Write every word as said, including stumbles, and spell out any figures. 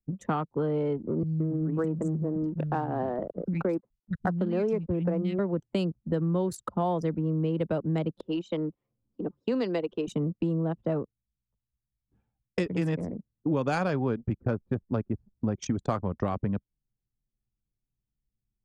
chocolate, and raisins, and uh, grapes are familiar to me, but I never would think the most calls are being made about medication, you know, human medication being left out. It, and it's, well, that I would, because just like if, like she was talking about dropping a